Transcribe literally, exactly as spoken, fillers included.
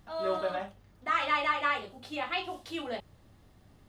เร็วไปไหมได้ได้ได้ได้เดี๋ยวกูเคลียร์ให้ทุกคิวเลย